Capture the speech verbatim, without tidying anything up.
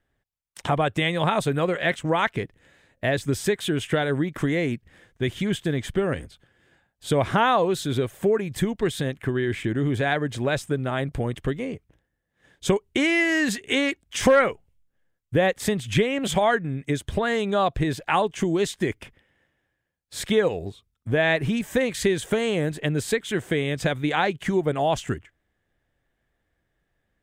How about Daniel House, another ex-Rocket, as the Sixers try to recreate the Houston experience? So House is a forty-two percent career shooter who's averaged less than nine points per game. So is it true that since James Harden is playing up his altruistic skills, that he thinks his fans and the Sixer fans have the I Q of an ostrich?